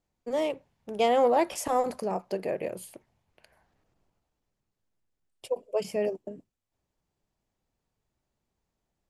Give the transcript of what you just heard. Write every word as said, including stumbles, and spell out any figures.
Ne genel olarak SoundCloud'da görüyorsun. Çok başarılı.